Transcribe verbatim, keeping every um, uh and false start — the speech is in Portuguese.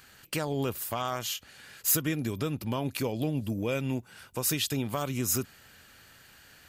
que ela faz, sabendo eu de antemão que ao longo do ano vocês têm várias